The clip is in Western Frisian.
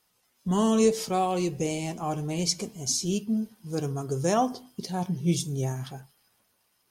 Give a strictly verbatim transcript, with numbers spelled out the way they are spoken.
Manlju, froulju, bern, âlde minsken en siken wurde mei geweld út harren huzen jage.